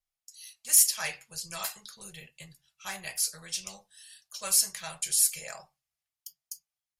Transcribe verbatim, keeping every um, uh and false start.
This type was not included in Hynek's original Close Encounters scale.